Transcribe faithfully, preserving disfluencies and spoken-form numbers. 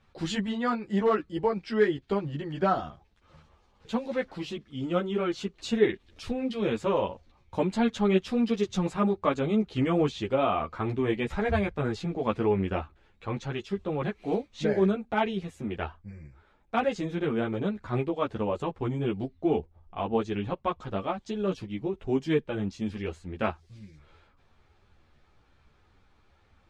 구십이 년 일월 이번 주에 있던 일입니다. 천구백구십이 년 일월 십칠일 충주에서 검찰청의 충주지청 사무과장인 김영호 씨가 강도에게 살해당했다는 신고가 들어옵니다. 경찰이 출동을 했고 신고는 네. 딸이 했습니다. 음. 딸의 진술에 의하면은 강도가 들어와서 본인을 묻고 아버지를 협박하다가 찔러 죽이고 도주했다는 진술이었습니다. 음.